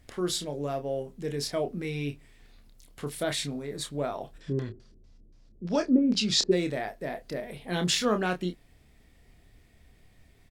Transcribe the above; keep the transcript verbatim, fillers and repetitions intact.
personal level that has helped me professionally as well. Mm. What made you say that that day? And I'm sure I'm not the